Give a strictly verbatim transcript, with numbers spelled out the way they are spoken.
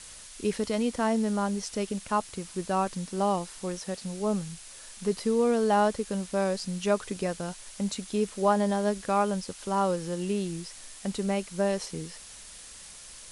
If at any time a man is taken captive with ardent love for a certain woman, the two are allowed to converse and joke together, and to give one another garlands of flowers or leaves, and to make verses.